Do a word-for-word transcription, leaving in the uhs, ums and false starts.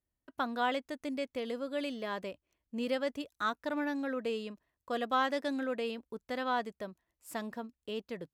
പങ്കാളിത്തത്തിന്റെ തെളിവുകളില്ലാതെ നിരവധി ആക്രമണങ്ങളുടെയും കൊലപാതകങ്ങളുടെയും ഉത്തരവാദിത്തം സംഘം ഏറ്റെടുത്തു.